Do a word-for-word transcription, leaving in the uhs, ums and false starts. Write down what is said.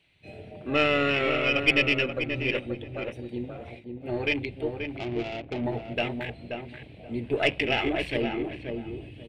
Malaki na din ang paghihirap nito para sa Ginoo. Naurin dito ang tumahukdang dito ay kiraang sa iyo.